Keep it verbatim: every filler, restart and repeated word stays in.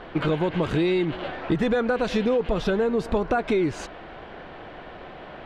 קרבות מכריעים. איתי בעמדת השידור פרשננו ספורטקיס.